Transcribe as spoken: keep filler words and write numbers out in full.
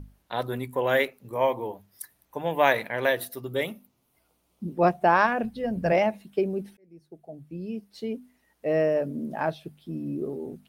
a do Nikolai Gogol. Como vai, Arlete? Tudo bem? Boa tarde, André. Fiquei muito feliz com o convite. É, acho que o